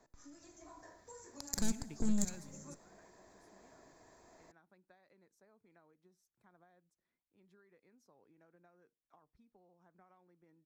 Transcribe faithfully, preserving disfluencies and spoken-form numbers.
community because. And I think that in itself, you know, it just kind of adds injury to insult, you know, to know that our people have not only been